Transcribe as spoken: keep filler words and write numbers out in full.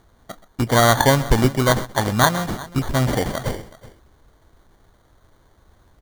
y trabajó en películas alemanas y francesas.